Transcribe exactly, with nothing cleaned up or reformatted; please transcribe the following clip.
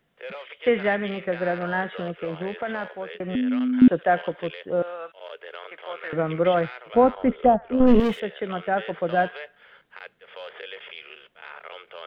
šest zamjenika gradonačelnika i župana, potrebno isto tako pot, uh, potreban broj potpisa i isto ćemo tako podatke